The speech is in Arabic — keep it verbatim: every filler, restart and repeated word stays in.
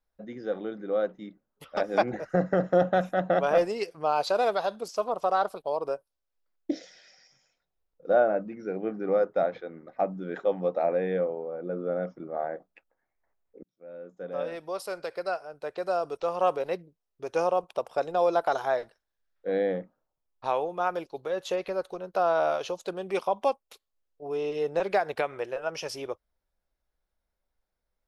هديك زغلول دلوقتي عشان ما هي دي، ما عشان انا بحب السفر فانا عارف الحوار ده. لا انا هديك زغلول دلوقتي عشان حد بيخبط عليا ولازم اقفل معاه. فسلام. طيب بص، انت كده انت كده بتهرب يا نجم، بتهرب. طب خليني اقول لك على حاجه. ايه. هقوم اعمل كوبايه شاي كده، تكون انت شفت مين بيخبط، ونرجع نكمل لان انا مش هسيبك.